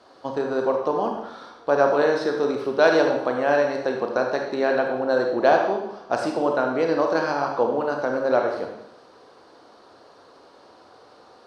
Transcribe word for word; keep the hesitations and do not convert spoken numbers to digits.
de Puerto Montt, para poder, ¿cierto?, disfrutar y acompañar en esta importante actividad en la comuna de Curaco, así como también en otras comunas también de la región.